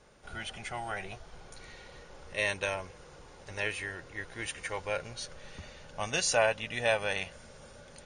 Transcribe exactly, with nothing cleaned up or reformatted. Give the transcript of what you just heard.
cruise control ready. And um, and there's your, your cruise control buttons. On this side, you do have a